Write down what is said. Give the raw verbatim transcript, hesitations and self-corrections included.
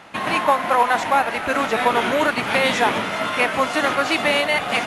Contro una squadra di Perugia con un muro difesa che funziona così bene e